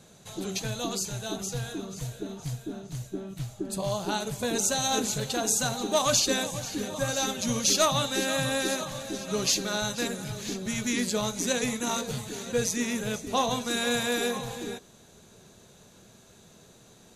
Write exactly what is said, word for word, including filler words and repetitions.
تو کلاس درس تا حرف سر شکستن باشه دلم جوشانه دشمنه بی بی جان زینب به زیر پامه